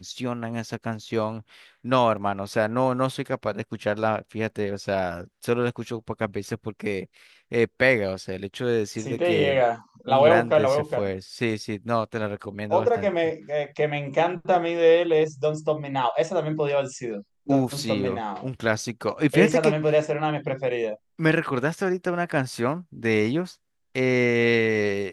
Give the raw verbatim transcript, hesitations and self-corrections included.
mencionan esa canción. No, hermano, o sea, no, no soy capaz de escucharla, fíjate, o sea, solo la escucho pocas veces porque eh, pega, o sea, el hecho de decir Sí de te que llega. La un voy a buscar, grande la voy a se buscar. fue, sí, sí, no, te la recomiendo Otra que bastante. me, que, que me encanta a mí de él es Don't Stop Me Now. Esa también podría haber sido. Uf, Don't Stop sí, Me o- Now. un clásico. Y fíjate Esa que también podría ser una de mis preferidas. me recordaste ahorita una canción de ellos. eh,